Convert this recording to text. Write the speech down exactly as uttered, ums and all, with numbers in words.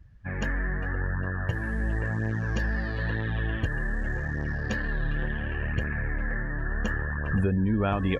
The new Audi